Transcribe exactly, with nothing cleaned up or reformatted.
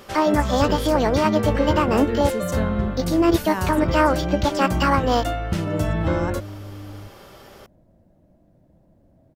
愛の部屋で詩を読み上げてくれだなんて、いきなりちょっと無茶を押し付けちゃったわね。